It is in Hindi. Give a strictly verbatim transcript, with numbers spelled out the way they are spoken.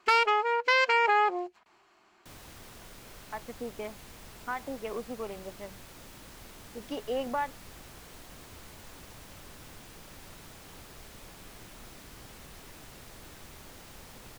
अच्छा ठीक है, हाँ ठीक है, उसी को लेंगे फिर, क्योंकि एक बार